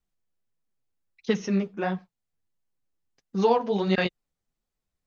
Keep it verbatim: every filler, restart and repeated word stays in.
Kesinlikle. Zor bulunuyor.